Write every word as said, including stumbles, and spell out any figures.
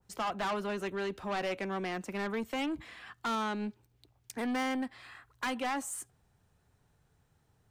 thought that was always like really poetic and romantic and everything. Um, and then I guess